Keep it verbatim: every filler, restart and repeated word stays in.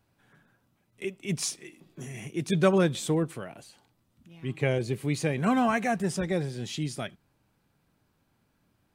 it, it's it's a double-edged sword for us. Yeah. Because if we say, no, no, I got this, I got this, and she's like,